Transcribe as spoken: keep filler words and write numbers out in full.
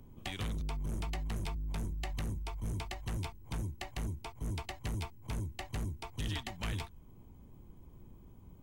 D J do baile.